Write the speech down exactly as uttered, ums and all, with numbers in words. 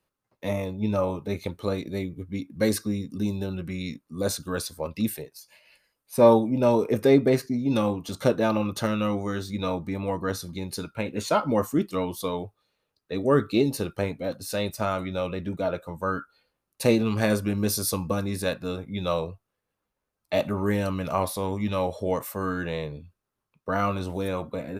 and you know they can play. They would be basically leading them to be less aggressive on defense. So you know if they basically you know just cut down on the turnovers, you know being more aggressive, getting to the paint. They shot more free throws, so they were getting to the paint. But at the same time, you know they do got to convert. Tatum has been missing some bunnies at the you know at the rim, and also you know Horford and Brown as well. But